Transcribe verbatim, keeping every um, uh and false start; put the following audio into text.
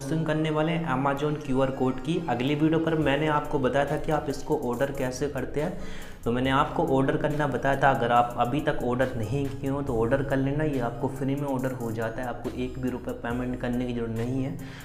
करने वाले हैं अमेजोन क्यूआर कोड की। अगली वीडियो पर मैंने आपको बताया था कि आप इसको ऑर्डर कैसे करते हैं, तो मैंने आपको ऑर्डर करना बताया था। अगर आप अभी तक ऑर्डर नहीं किए हो तो ऑर्डर कर लेना, ये आपको फ्री में ऑर्डर हो जाता है, आपको एक भी रुपये पेमेंट करने की जरूरत नहीं है।